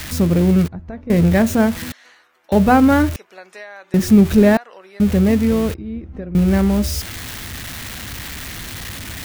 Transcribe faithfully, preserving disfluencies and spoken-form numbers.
sobre un ataque en Gaza, Obama que plantea desnuclear Oriente Medio y terminamos